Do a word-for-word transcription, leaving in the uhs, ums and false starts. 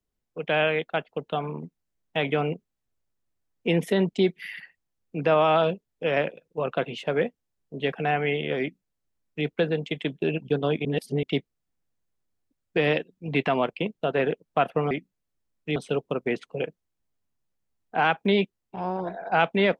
ওটা কাজ করতাম একজন ইনসেনটিভ দেওয়া ওয়ার্কার হিসাবে, যেখানে আমি ওই রিপ্রেজেন্টেটিভদের জন্য ইনসেনটিভ দিতাম আর কি, তাদের পারফরমেন্সের উপর বেস করে। আপনি ও আপনি এখন